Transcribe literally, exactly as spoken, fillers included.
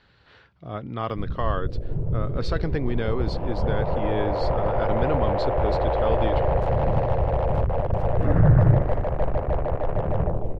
uh, not on the cards. Uh, a second thing we know is, is that he is, uh, at a minimum, supposed to tell the